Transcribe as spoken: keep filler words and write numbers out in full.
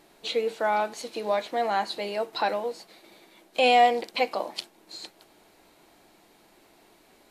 tree frogs, if you watched my last video, Puddles, and Pickle.